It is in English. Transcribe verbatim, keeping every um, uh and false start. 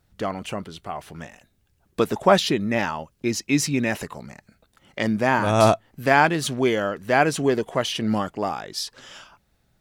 Donald Trump is a powerful man. But the question now is, is he an ethical man? And that uh. that is where that is where the question mark lies.